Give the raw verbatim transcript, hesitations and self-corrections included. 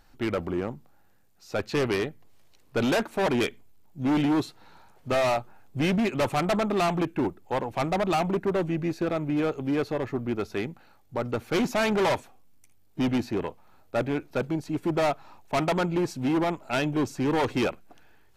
P W M such a way the leg for A, we will use the V B, the fundamental amplitude or fundamental amplitude of V B zero and V S zero should be the same, but the phase angle of V B zero, that is, that means if the fundamental is V one angle zero here,